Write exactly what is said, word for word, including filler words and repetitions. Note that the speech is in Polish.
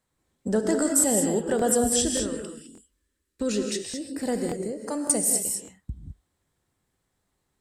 Do tego celu prowadzą trzy drogi: pożyczki, kredyty, koncesje.